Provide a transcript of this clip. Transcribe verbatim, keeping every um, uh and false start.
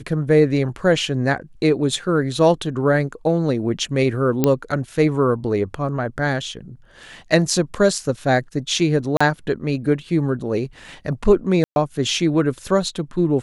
convey the impression that it was her exalted rank only which made her look unfavorably upon my passion, and suppress the fact that she had laughed at me good-humoredly and put me off as she would have thrust a poodle